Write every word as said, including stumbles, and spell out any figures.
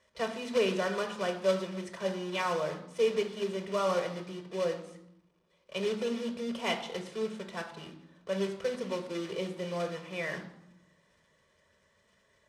Tuffy's ways are much like those of his cousin Yowler, save that he is a dweller in the deep woods. Anything he can catch is food for Tufty, but his principal food is the northern hare.